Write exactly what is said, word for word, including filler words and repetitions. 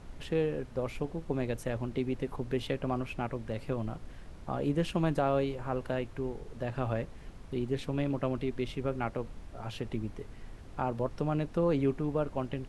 সে দর্শকও কমে গেছে, এখন টিভিতে খুব বেশি একটা মানুষ নাটক দেখেও না। আহ, ঈদের সময় যা ওই হালকা একটু দেখা হয়, তো ঈদের সময় মোটামুটি বেশিরভাগ নাটক আসে টিভিতে। আর বর্তমানে তো ইউটিউব আর কন্টেন্ট